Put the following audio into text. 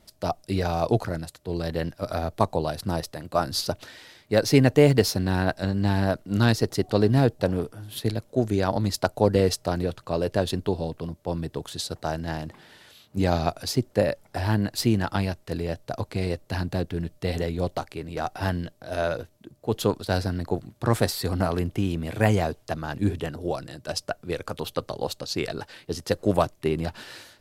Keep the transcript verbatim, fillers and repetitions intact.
ja Ukrainasta tulleiden ää, pakolaisnaisten kanssa. Ja siinä tehdessä nämä, nämä naiset sitten oli näyttänyt sille kuvia omista kodeistaan, jotka oli täysin tuhoutunut pommituksissa tai näin. Ja sitten hän siinä ajatteli, että okei, että hän täytyy nyt tehdä jotakin. Ja hän äh, kutsui sellaisen niin kuin professionaalin tiimin räjäyttämään yhden huoneen tästä virkatusta talosta siellä. Ja sitten se kuvattiin ja